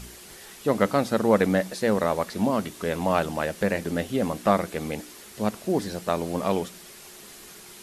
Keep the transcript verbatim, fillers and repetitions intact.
jonka kanssa ruodimme seuraavaksi maagikkojen maailmaa ja perehdymme hieman tarkemmin tuhatkuusisataaluvun alusta